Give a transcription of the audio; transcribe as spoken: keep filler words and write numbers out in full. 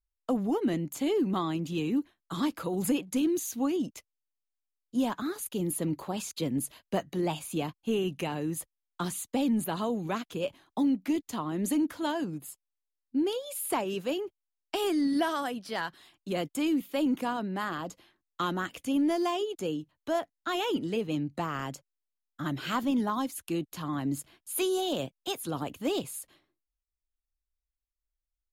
A woman too, mind you. I calls it dim sweet. You're asking some questions, but bless you, here goes. I spends the whole racket on good times and clothes. Me saving? Elijah, you do think I'm mad. I'm acting the lady, but I ain't living bad. I'm having life's good times. See here, it's like this.